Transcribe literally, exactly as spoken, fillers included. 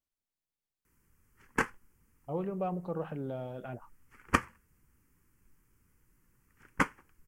اول يوم بقى ممكن نروح ال- القلعه.